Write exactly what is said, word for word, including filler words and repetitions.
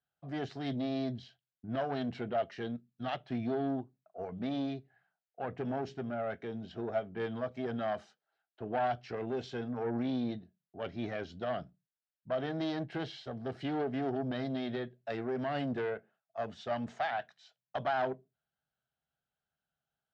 obviously needs no introduction, not to you or me or to most Americans who have been lucky enough to watch or listen or read what he has done. But in the interests of the few of you who may need it, a reminder of some facts about